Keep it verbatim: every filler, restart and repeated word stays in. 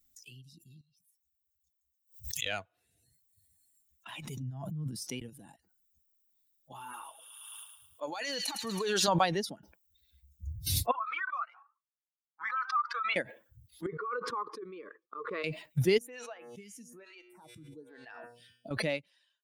eighty-eighth. Yeah. I did not know the state of that. Wow. Well, why did the Taproot Wizards not buy this one? Oh, Amir bought it. We gotta talk to Amir. We gotta talk to Amir. Okay. This is like this is literally a Taproot Wizard now. Okay.